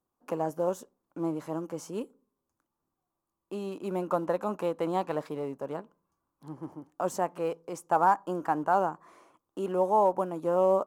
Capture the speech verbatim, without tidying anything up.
que las dos me dijeron que sí y, y me encontré con que tenía que elegir editorial. O sea que estaba encantada. Y luego, bueno, yo